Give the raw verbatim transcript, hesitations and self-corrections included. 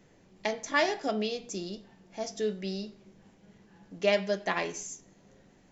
entire community has to be galvanized